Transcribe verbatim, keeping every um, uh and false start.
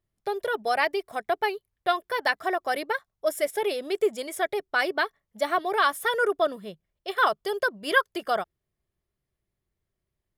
ସ୍ୱତନ୍ତ୍ର ବରାଦୀ ଖଟ ପାଇଁ ଟଙ୍କା ଦାଖଲ କରିବା ଓ ଶେଷରେ ଏମିତି ଜିନିଷଟେ ପାଇବା ଯାହା ମୋର ଆଶାନୁରୂପ ନୁହେଁ, ଏହା ଅତ୍ୟନ୍ତ ବିରକ୍ତିକର।